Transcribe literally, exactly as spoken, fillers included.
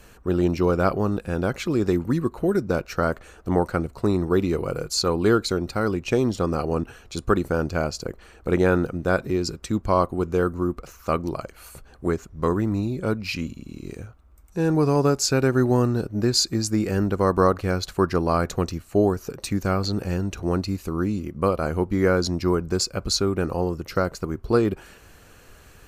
Really enjoy that one, and actually they re-recorded that track, the more kind of clean radio edit, so lyrics are entirely changed on that one, which is pretty fantastic. But again, that is Tupac with their group Thug Life, with Bury Me a G. And with all that said, everyone, this is the end of our broadcast for July twenty-fourth, two thousand twenty-three. But I hope you guys enjoyed this episode and all of the tracks that we played.